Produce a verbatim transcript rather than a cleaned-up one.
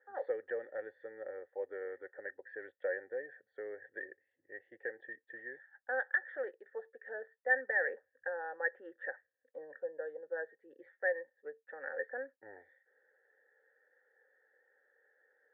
Hi. So John Allison uh, for the, the comic book series Giant Days. So the, he came to to you? Uh, actually, it was because Dan Barry, uh, my teacher in Glendale University, is friends with John Allison. Mm.